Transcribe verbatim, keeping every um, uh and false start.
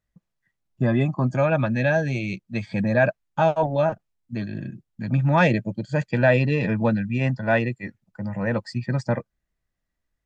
que había encontrado la manera de, de generar agua del, del mismo aire, porque tú sabes que el aire, el- bueno, el viento, el aire que, que nos rodea, el oxígeno, está,